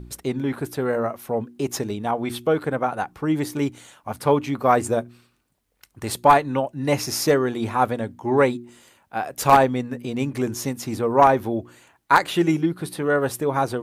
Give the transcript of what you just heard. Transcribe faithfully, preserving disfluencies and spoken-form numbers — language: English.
in Lucas Torreira from Italy. Now, we've spoken about that previously. I've told you guys that despite not necessarily having a great uh, time in, in England since his arrival, actually Lucas Torreira still has a